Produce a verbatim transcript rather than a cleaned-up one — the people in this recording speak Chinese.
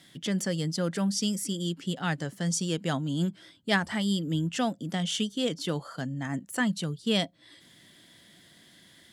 政策研究中心 C E P R 的分析也表明，亚太裔民众一旦失业就很难再就业。